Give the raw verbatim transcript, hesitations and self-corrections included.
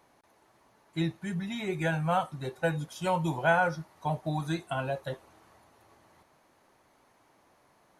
Il publie également des traductions d'ouvrages composés en latin.